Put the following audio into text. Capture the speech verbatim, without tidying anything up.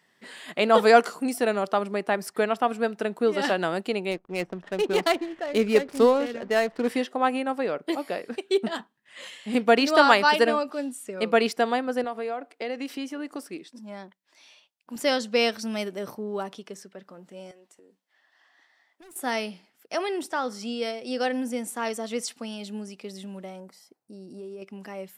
Em Nova Iorque reconheceram, nós estávamos meio Times Square, nós estávamos mesmo tranquilos, yeah. achar, não, aqui ninguém conhece, estamos tranquilos. Yeah, e havia pessoas, até fotografias como aqui em Nova Iorque. Ok. Yeah. Em Paris no também. Fizeram... não aconteceu. Em Paris também, mas em Nova Iorque era difícil e conseguiste. Yeah. Comecei aos berros no meio da rua, a Kika super contente. Não sei, é uma nostalgia e agora nos ensaios às vezes põem as músicas dos Morangos e, e aí é que me cai a